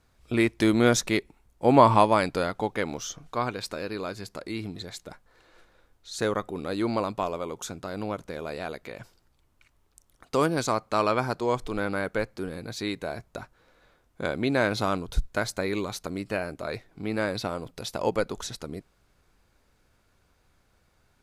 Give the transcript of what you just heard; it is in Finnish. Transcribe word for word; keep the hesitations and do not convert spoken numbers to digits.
liittyy myöskin oma havainto ja kokemus kahdesta erilaisesta ihmisestä seurakunnan jumalanpalveluksen tai nuorteilla jälkeen. Toinen saattaa olla vähän tuohtuneena ja pettyneenä siitä, että minä en saanut tästä illasta mitään tai minä en saanut tästä opetuksesta mitään.